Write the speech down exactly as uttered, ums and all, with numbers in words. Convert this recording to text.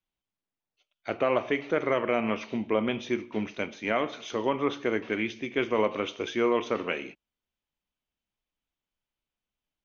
A tal efecte rebran els complements circumstancials segons les característiques de la prestació del servei.